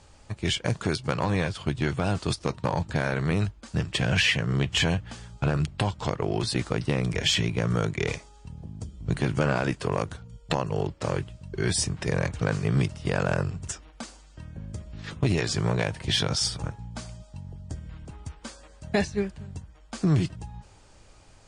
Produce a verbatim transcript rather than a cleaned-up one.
és ekközben ahelyett, hogy ő változtatna akármin, nem csinál semmit se, hanem takarózik a gyengesége mögé. Miközben állítólag tanulta, hogy őszintének lenni mit jelent. Hogy érzi magát, kisasszony? Feszültem. Mit?